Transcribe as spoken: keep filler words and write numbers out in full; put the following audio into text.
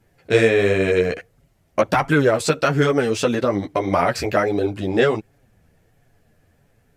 Øh, og der blev jeg så, der hører man jo så lidt om, om Marx en gang imellem blive nævnt.